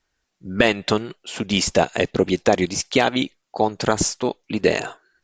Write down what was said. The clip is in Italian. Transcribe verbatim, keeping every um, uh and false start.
Benton, sudista e proprietario di schiavi, contrastò l'idea.